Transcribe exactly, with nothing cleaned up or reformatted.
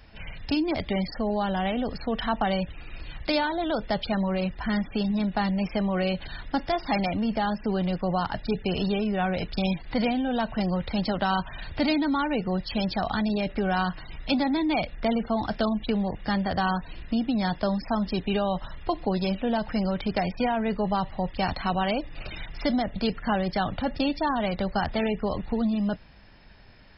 ဒီနှစ်အတွင်းဆိုးဝါးလာတယ်လို့ဆိုထားပါတယ်။တရားလက်လွတ်တပ်ဖြတ်မှုတွေဖမ်းဆီးညှဉ်းပန်းနှိပ်စက်မှုတွေမသက်ဆိုင်တဲ့မိသားစုဝင်တွေကိုပါအပြစ်ပေးအရေးယူတာတွေအပြင်သတင်းလွတ်လပ်ခွင့်ကိုထိန်းချုပ်တာသတင်းသမားတွေကိုချိန်ချောက်အန္တရာယ်ပြုတာအင်တာနက်နဲ့တယ်လီဖုန်းအသုံးပြုမှုကန့်သတ်တာနည်းပညာသုံးစောင့်ကြည့်ပြီးတော့ပုဂ္ဂိုလ်ရေးလွတ်လပ်ခွင့်ကိုထိခိုက်စေတာတွေကိုပါဖော်ပြထားပါတယ်။စစ်မဲ့ပဋိပက္ခတွေကြောင့်ထွက်ပြေးကြရတဲ့ဒုက္ခသည်တွေကိုအကူအညီမ